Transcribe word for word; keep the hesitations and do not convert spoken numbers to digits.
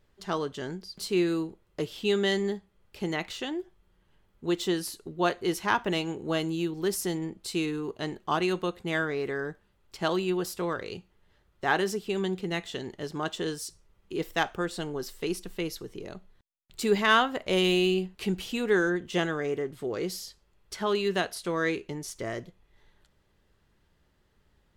intelligence to a human connection, which is what is happening when you listen to an audiobook narrator tell you a story. That is a human connection as much as if that person was face to face with you. To have a computer generated voice tell you that story instead